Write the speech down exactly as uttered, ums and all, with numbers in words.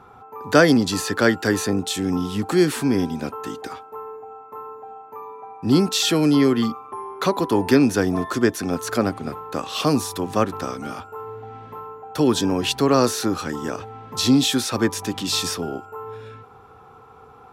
第二次世界大戦中に行方不明になっていた。認知症により過去と現在の区別がつかなくなったハンスとワルターが、当時のヒトラー崇拝や人種差別的思想、